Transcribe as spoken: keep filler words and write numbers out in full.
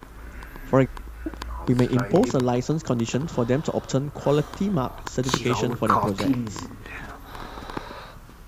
For example, we may impose a license condition for them to obtain quality mark certification for their projects.